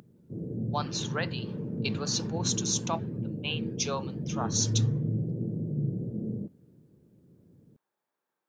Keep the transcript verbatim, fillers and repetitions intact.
Once ready, it was supposed to stop the main German thrust.